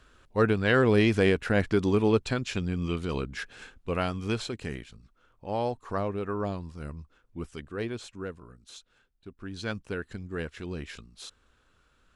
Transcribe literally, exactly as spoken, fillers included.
Ordinarily, they attracted little attention in the village, but on this occasion all crowded around them with the greatest reverence to present their congratulations.